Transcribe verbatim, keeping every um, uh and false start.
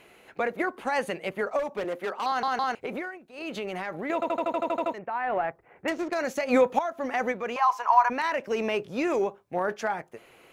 But if you're present, if you're open, if you're on, on, on, if you're engaging and have real dialect, this is going to set you apart from everybody else and automatically make you more attractive.